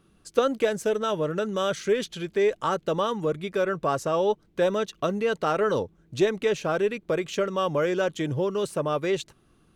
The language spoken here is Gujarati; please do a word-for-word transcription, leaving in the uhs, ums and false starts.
સ્તન કેન્સરના વર્ણનમાં શ્રેષ્ઠ રીતે આ તમામ વર્ગીકરણ પાસાઓ તેમજ અન્ય તારણો જેમ કે શારીરિક પરીક્ષણમાં મળેલા ચિહ્નોનો સમાવેશ